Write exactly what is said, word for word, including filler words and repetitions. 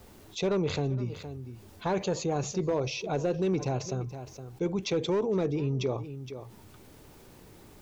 چرا میخندی؟ هر کسی هستی باش، ازت نمیترسم. بگو چطور اومدی اینجا؟